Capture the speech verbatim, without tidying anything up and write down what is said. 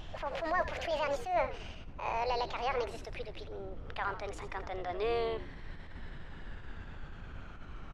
Enfin, pour moi, pour tous les vernisseux, euh, la, la carrière n'existe plus depuis une quarantaine, cinquantaine d'années.